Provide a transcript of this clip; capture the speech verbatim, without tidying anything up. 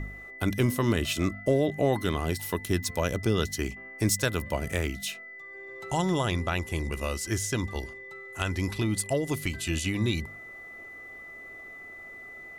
and information all organized for kids by ability instead of by age. Online banking with us is simple and includes all the features you need.